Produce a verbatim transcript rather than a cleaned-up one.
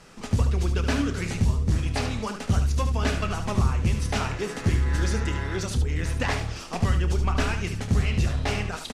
Fucking with the Buddha, crazy fun. Really twenty-one hunts for fun, but I'm a lion. Tigers, bears, and deers. I swear it's that. I'll burn you with my iron brand, and I